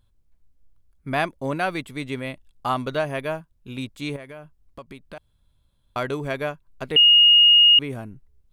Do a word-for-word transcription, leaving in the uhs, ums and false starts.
Ma'am ਉਹਨਾਂ ਵਿੱਚ ਵੀ ਜਿਵੇਂ ਅੰਬ ਦਾ ਹੈਗਾ, ਲੀਚੀ ਹੈਗਾ, ਪਪੀਤਾ, ਆੜੂ ਹੈਗਾ ਅਤੇ ਵੀ ਹਨ।